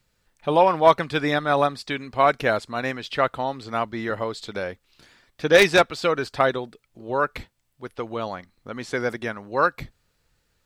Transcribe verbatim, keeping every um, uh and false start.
Hello and welcome to the M L M Student Podcast. My name is Chuck Holmes and I'll be your host today. Today's episode is titled Work with the Willing. Let me say that again. Work